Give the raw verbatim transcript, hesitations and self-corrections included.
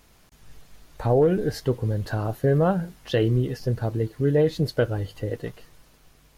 Paul ist Dokumentarfilmer, Jamie ist im Public-Relations-Bereich tätig.